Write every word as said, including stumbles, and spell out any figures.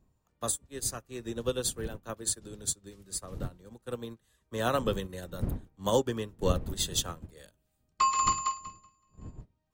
පසුගිය සතියේ දිනවල ශ්‍රී ලංකාවේ සිදුවන සිදුවීම් දෙස අවධානය යොමු කරමින් මේ ආරම්භ වෙන්නේ අදත් මව්බිමෙන් පුවත් විශේෂාංගය.